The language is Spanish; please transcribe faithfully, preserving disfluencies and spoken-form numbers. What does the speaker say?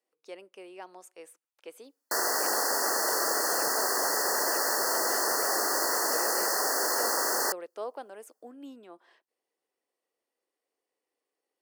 quieren que digamos es que sí, que no, sobre todo cuando eres un niño.